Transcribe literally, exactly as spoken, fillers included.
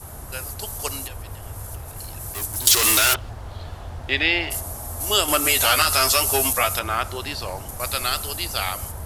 แต่ทุกคนจะเป็นอย่างนั้นกุศลนะทีนี้เมื่อมันมีฐานะทางสังคมปรารถนาตัวที่สองปรารถนาตัวที่สาม